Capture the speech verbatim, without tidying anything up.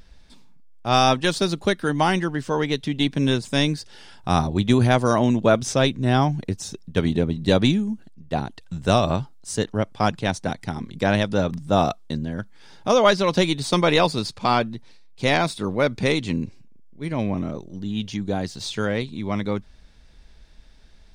Uh, just as a quick reminder before we get too deep into things, uh, we do have our own website now. It's w w w dot the sit rep podcast dot com. You got to have the the in there. Otherwise, it'll take you to somebody else's podcast or web page, and we don't want to lead you guys astray. You want to go